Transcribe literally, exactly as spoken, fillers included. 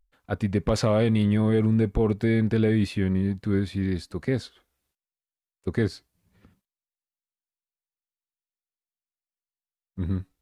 ¿A ti te pasaba de niño ver un deporte en televisión y tú decir, ¿esto qué es? ¿Esto qué es? Ujú.